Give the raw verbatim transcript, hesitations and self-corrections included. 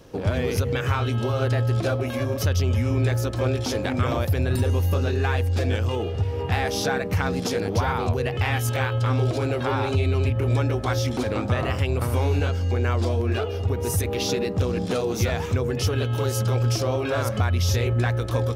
We was up in Hollywood at the W, touching you next up on the agenda. I'm finna live a fuller life than a hoe. Ass shot at Kylie Jenner, driving with an ascot. I'm a winner, really ain't no need to wonder why she with him. Better hang the phone up when I roll up. With the sickest shit and throw the doors up. No ventriloquist gon' control us. Body shaped like a Coca